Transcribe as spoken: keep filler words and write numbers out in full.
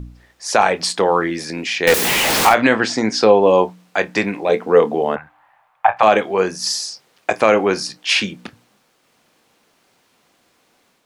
side stories and shit. I've never seen Solo. I didn't like Rogue One. I thought it was I thought it was cheap.